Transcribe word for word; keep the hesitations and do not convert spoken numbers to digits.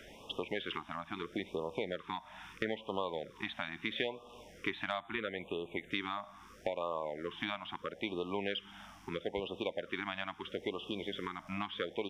estos meses, la celebración del juicio de doce de marzo, hemos tomado esta decisión que será plenamente efectiva para los ciudadanos a partir del lunes, o mejor podemos decir a partir de mañana, puesto que los fines de semana no se autorizan